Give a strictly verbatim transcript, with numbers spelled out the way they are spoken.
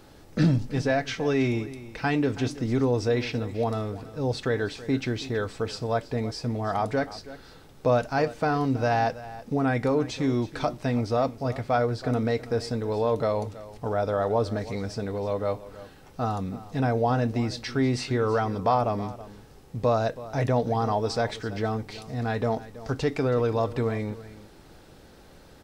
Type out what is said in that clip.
is actually kind of just the utilization of one of Illustrator's features here for selecting similar objects. But I've found that when I go to cut things up, like if I was going to make this into a logo, or rather I was making this into a logo, um, and I wanted these trees here around the bottom, but I don't want all this extra junk, and I don't particularly love doing